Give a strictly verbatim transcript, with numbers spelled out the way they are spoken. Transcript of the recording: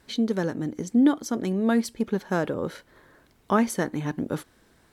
Development is not something most people have heard of. I certainly hadn't before.